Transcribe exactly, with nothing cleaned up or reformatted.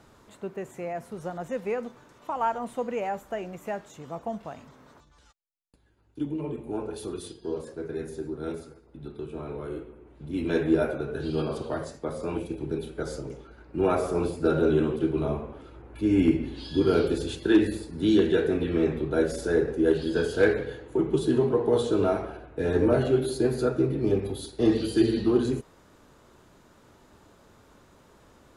do T C E, Suzana Azevedo, falaram sobre esta iniciativa. Acompanhe. O Tribunal de Contas solicitou à Secretaria de Segurança e o doutor João Eloy de imediato determinou a nossa participação no Instituto de Identificação numa ação de cidadania no Tribunal, que durante esses três dias de atendimento, das sete às dezessete, foi possível proporcionar é, mais de oitocentos atendimentos entre servidores e